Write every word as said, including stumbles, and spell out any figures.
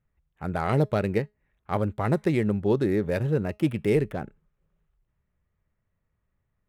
அந்த ஆள பாருங்க, அவன் பணத்தை எண்ணும்போது விரல நக்கிக்கிட்டே இருக்கான்.